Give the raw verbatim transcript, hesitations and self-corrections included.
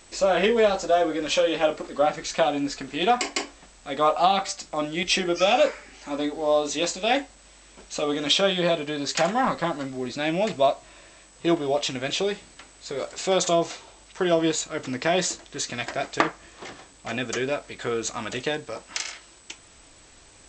So here we are today. We're going to show you how to put the graphics card in this computer. I got asked on YouTube about it, I think it was yesterday. So we're going to show you how to do this camera. I can't remember what his name was, but he'll be watching eventually. So first off, pretty obvious, open the case, disconnect that too. I never do that because I'm a dickhead, but